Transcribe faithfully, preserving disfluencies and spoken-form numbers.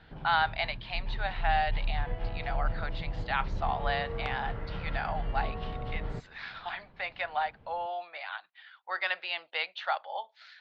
Um, and it came to a head, and, you know, our coaching staff saw it, and, you know, like, it's, I'm thinking, like, oh man, we're going to be in big trouble.